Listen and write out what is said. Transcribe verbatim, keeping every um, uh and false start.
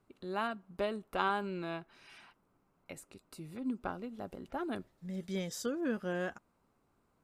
La Beltane. Est-ce que tu veux nous parler de la Beltane? Mais bien sûr, euh,